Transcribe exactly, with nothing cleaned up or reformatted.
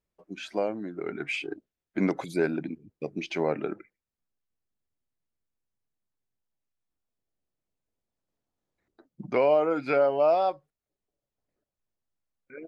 altmışlar mıydı öyle bir şey? bin dokuz yüz elli bin dokuz yüz altmış civarları. Doğru cevap.